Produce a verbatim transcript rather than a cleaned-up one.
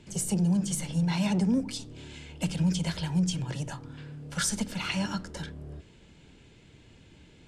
انت السجن وانت سليمه هيعدموكي، لكن وانت داخله وانت مريضه فرصتك في الحياه اكتر.